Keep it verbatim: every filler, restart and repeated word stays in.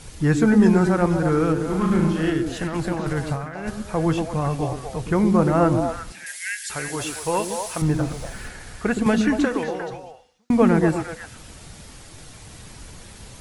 예수를 믿는 사람들은 누구든지 신앙생활을 잘 하고 싶어 하고 또 경건한 삶을 살고 싶어 합니다. 그렇지만 실제로 경건하게